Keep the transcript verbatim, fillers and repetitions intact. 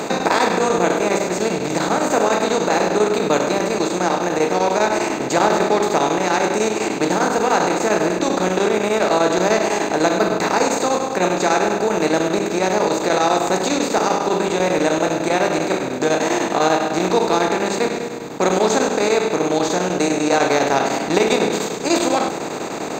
Backdoor भर्तियां, specially विधानसभा की जो बैकडोर की भर्तियां थी उसमें आपने देखा होगा जांच रिपोर्ट सामने आई थी। विधानसभा अध्यक्ष रितु खंडूरी ने जो है लगभग ढाई सौ कर्मचारियों को निलंबित किया था। उसके अलावा सचिव साहब को भी जो है निलंबन किया था, जिनके जिनको कंटिन्यूसली प्रमोशन पे प्रमोशन दे दिया गया था। लेकिन इस वक्त